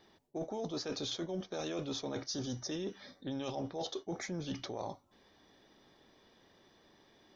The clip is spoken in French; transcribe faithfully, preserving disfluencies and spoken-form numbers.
Au cours de cette seconde période de son activité, il ne remporte aucune victoire.